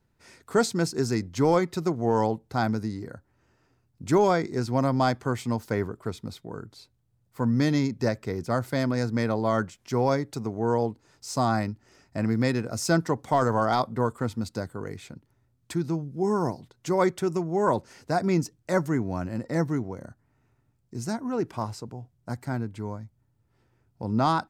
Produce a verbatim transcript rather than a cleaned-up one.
Christmas is a joy to the world time of the year. Joy is one of my personal favorite Christmas words. For many decades, our family has made a large joy to the world sign, and we made it a central part of our outdoor Christmas decoration. To the world, joy to the world. That means everyone and everywhere. Is that really possible, that kind of joy? Well, not